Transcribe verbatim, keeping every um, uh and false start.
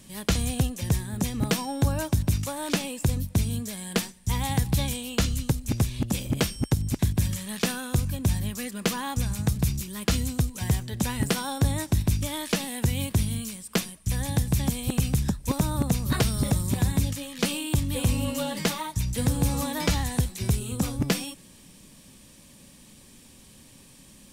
I think that I'm in my own world. What makes them think that I have changed? Yeah, a little joke and now they raise my problems. Be like you, I have to try and solve them. Yes, everything is quite the same. Whoa, I'm just trying to be me, me. Do what I got, do what I gotta do.